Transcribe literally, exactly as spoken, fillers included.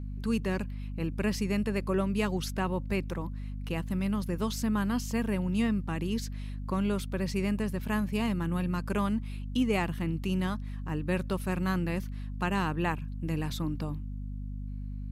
Twitter, el presidente de Colombia, Gustavo Petro, que hace menos de dos semanas se reunió en París con los presidentes de Francia, Emmanuel Macron, y de Argentina, Alberto Fernández, para hablar del asunto.